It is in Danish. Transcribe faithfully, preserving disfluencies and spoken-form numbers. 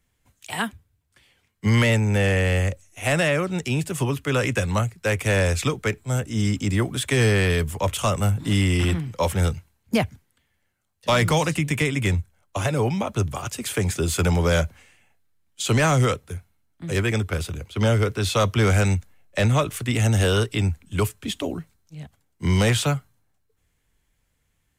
Ja. Men øh, han er jo den eneste fodboldspiller i Danmark, der kan slå Bentner i idiotiske optrædener i mm. offentligheden. Ja. Og i går, der gik det galt igen. Og han er åbenbart blevet varetægtsfængslet, så det må være, som jeg har hørt det, mm. og jeg ved ikke, om det passer det, som jeg har hørt det, så blev han anholdt, fordi han havde en luftpistol ja. med sig